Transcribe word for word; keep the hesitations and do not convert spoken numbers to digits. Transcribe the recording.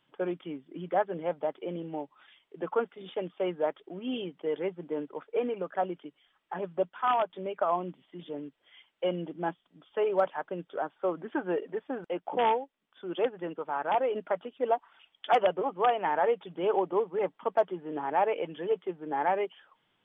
authorities. He doesn't have that anymore. The Constitution says that we, the residents of any locality, have the power to make our own decisions and must say what happens to us. So this is a, this is a call to residents of Harare in particular, either those who are in Harare today or those who have properties in Harare and relatives in Harare,